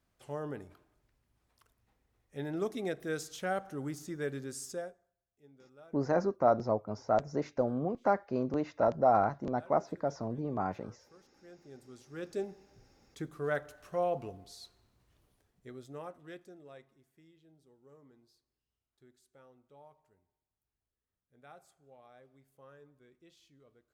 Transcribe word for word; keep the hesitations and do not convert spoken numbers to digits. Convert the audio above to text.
harmony. And in looking at this chapter, we see that it is set in the letter... Os resultados alcançados estão muito aquém do estado da arte na classificação de imagens. First Corinthians was written to correct problems. It was not written like Ephesians or Romans to expound doctrine. And that's why we find the issue of the